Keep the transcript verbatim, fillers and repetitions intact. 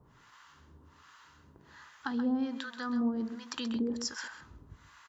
а я иду домой дмитрий лепсов